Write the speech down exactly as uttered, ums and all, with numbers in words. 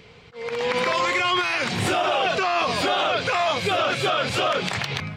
To wygramy!